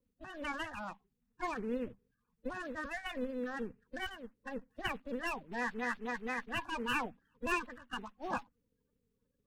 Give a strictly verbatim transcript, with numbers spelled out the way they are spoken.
เรื่องจะไม่ออกก็ดีเรื่องจะไม่ได้มีเงินเรื่องไปเที่ยวกินเหล้าแดกแดกแดกแดกแล้วก็เมาเมาจะกระสับกระส่าย